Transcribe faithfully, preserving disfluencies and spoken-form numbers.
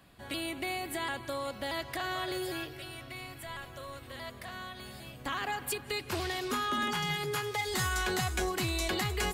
टीडे जातो दखाली थारो चित कुण माळे नंद लाल बुरी लग